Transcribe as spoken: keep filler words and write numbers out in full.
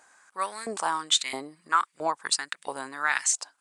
Roland lounged in, not more presentable than the rest.